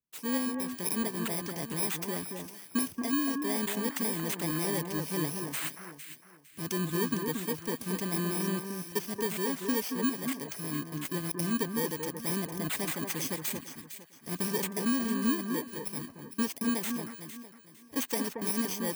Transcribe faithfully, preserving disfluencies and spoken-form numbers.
Fluent efter enda den värde der blästur, nicht immer blän Schnittlein ist ein Narrativ Hilles. Bei den Rügen geflüchtet hinter meinen Nähen, ich hatte sehr viel Schlimmeres getan, als ihre eingebildete kleine Prinzessin zu schützen. Dabei ist Emily nie Glück bekannt, nicht andersrum. Ist eine kleine